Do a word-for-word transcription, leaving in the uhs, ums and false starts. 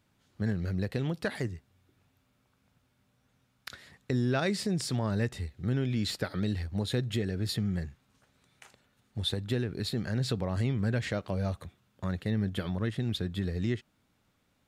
من المملكة المتحدة. اللايسنس مالتها منو اللي يستعملها؟ مسجلة باسم من؟ مسجلة باسم أنس إبراهيم مدى الشاقة وياكم. أنا كلمة جعمريشن مسجلها ليش؟